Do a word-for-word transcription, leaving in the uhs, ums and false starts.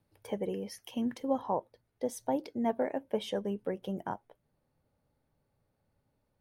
activities came to a halt despite never officially breaking up.